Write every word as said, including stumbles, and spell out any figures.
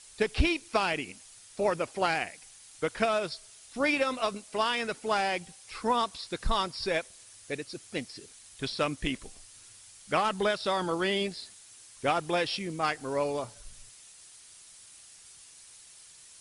to keep fighting for the flag, because freedom of flying the flag trumps the concept that it's offensive to some people. God bless our Marines. God bless you, Mike Marola.